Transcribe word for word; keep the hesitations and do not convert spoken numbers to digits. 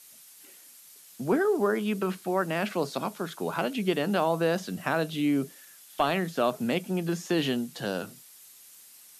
Where were you before Nashville Software School? How did you get into all this, and how did you find yourself making a decision to